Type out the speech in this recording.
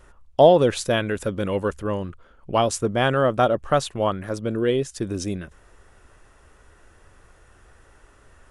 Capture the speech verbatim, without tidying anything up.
All their standards have been overthrown, whilst the banner of that oppressed one has been raised to the zenith.